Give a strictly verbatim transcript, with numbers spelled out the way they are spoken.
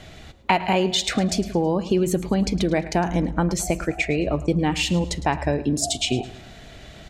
At age twenty-four, he was appointed Director and Under-Secretary of the National Tobacco Institute.